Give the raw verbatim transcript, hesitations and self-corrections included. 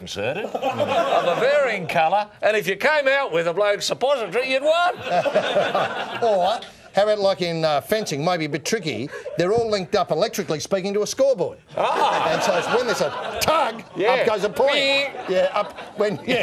inserted of a varying colour, and if you came out with a bloke's suppository, you'd won. Or, how about like in uh, fencing, maybe a bit tricky, they're all linked up electrically speaking to a scoreboard. Ah. And so it's when there's a tug, yeah. up goes a point. Yeah, up when... Yeah.